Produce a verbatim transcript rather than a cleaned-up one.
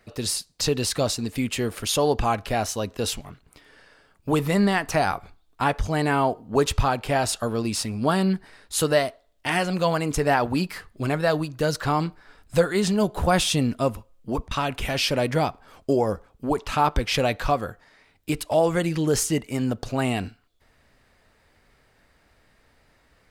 to discuss in the future for solo podcasts like this one. Within that tab, I plan out which podcasts are releasing when, so that as I'm going into that week, whenever that week does come, there is no question of what podcast should I drop or what topic should I cover. It's already listed in the plan.